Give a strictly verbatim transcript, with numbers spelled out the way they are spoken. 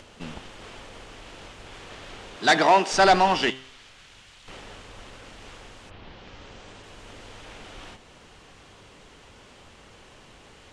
La grande salle à manger.